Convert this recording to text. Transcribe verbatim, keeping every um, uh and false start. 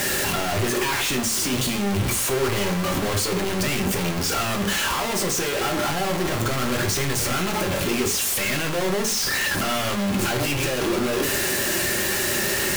uh, his actions speaking for him more so than him saying things. Um, I'll also say, I'm, I don't think I've gone on record saying this, but I'm not the biggest fan of Elvis. Um, I think that, that